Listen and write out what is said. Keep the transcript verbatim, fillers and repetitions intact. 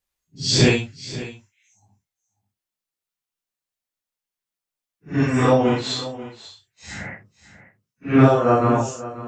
Sim, sim. Não muitos. Não, não, não.